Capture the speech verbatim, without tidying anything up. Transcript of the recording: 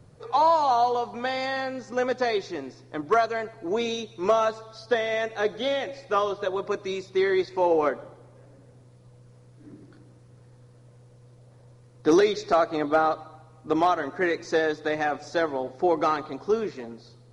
all of man's limitations. And brethren, we must stand against those that would put these theories forward. DeLeach, talking about the modern critic, says they have several foregone conclusions